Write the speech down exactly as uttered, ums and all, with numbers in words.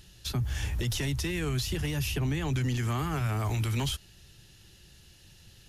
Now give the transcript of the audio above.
et qui a été aussi réaffirmé en deux mille vingt en devenant